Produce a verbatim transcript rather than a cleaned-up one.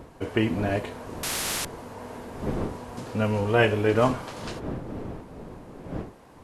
a beaten egg. And then we'll lay the lid on.